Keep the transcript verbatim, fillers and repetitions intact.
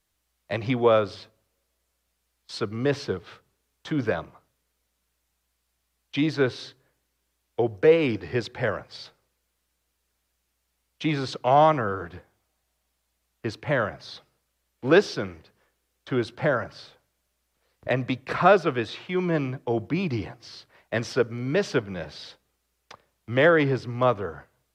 and he was submissive to them. Jesus obeyed his parents. Jesus honored his parents, listened to his parents. And because of his human obedience and submissiveness, Mary, his mother,